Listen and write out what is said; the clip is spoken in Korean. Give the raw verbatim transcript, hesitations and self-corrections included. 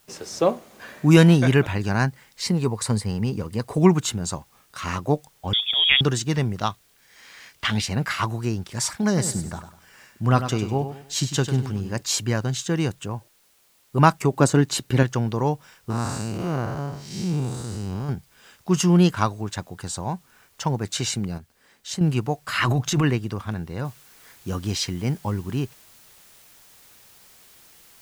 있었어? 우연히 이를 발견한 신기복 선생님이 여기에 곡을 붙이면서 가곡 만들어지게 됩니다. 당시에는 가곡의 인기가 상당했습니다. 문학적이고 시적인 분위기가 지배하던 시절이었죠. 음악 교과서를 집필할 정도로 꾸준히 가곡을 작곡해서 천구백칠십 년 신기복 가곡집을 내기도 하는데요. 여기에 실린 얼굴이